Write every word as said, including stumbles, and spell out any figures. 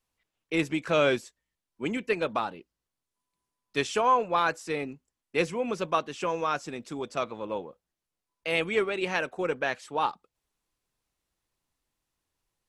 is because when you think about it, Deshaun Watson, there's rumors about Deshaun Watson and Tua Tagovailoa, and we already had a quarterback swap.